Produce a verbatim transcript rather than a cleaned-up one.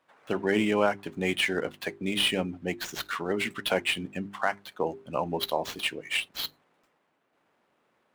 The radioactive nature of technetium makes this corrosion protection impractical in almost all situations.